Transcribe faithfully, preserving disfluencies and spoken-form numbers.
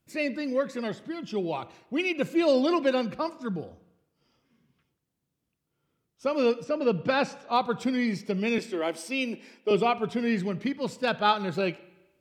Same thing works in our spiritual walk. We need to feel a little bit uncomfortable. Some of the, some of the best opportunities to minister, I've seen those opportunities when people step out and it's like,